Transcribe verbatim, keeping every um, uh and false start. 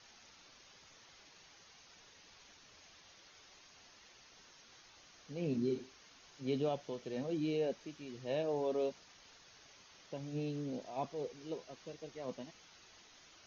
नहीं, ये ये जो आप सोच रहे हो ये अच्छी चीज है। और कहीं आप मतलब अक्सर कर क्या होता है ना